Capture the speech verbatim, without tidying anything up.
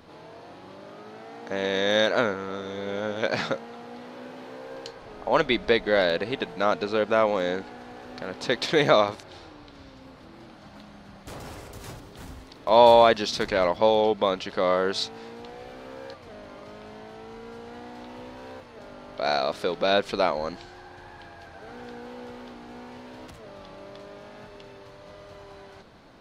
And uh, I want to beat Big Red. He did not deserve that win. Kind of ticked me off. Oh, I just took out a whole bunch of cars. Wow, I feel bad for that one.